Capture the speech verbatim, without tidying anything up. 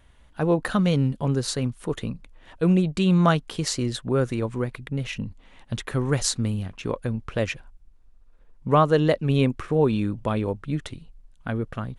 I will come in on the same footing, only deem my kisses worthy of recognition, and caress me at your own pleasure. Rather let me implore you by your beauty, I replied,